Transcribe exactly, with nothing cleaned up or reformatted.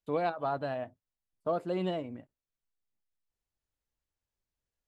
وقع بعدها يعني، هو تلاقيه نايم يعني.